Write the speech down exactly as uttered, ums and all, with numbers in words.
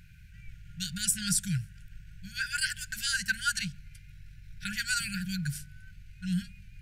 باصل مسكون. وين راح توقف هذه؟ ترى ما ادري. انا ما ادري وين راح توقف. المهم